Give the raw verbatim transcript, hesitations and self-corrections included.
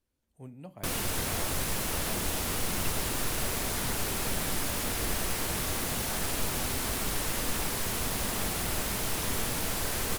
Und noch ein.